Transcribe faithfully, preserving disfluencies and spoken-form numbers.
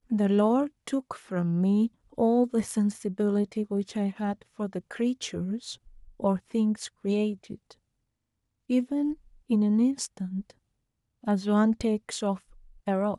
The Lord took from me all the sensibility which I had for the creatures or things created. Even in an instant, as one takes off a robe,